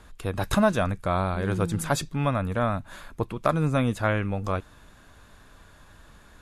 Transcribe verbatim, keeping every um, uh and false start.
이렇게 나타나지 않을까. 예를 들어서 음. 지금 사십 분만 아니라 뭐 또 다른 증상이 잘 뭔가